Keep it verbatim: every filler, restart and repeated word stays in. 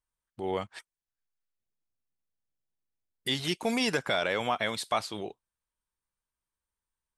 Boa. E de comida, cara, é uma, é um espaço.